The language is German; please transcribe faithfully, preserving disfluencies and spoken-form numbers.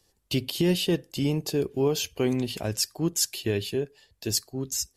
Die Kirche diente ursprünglich als Gutskirche des Guts